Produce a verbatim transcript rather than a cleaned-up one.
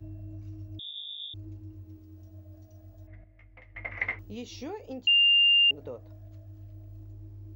Еще интересный анекдот.